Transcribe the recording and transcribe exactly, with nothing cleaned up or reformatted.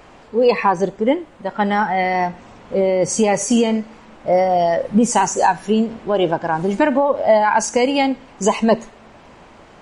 وی حاضرکردن دقنا سیاسیاً دیساس ئافرین وەری ڤەکڕاندن. ژبەر بۆ عەسکەریان زەحمەت